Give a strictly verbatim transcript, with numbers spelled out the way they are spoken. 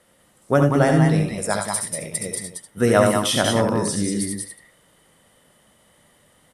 When blending is activated, the alpha channel is used.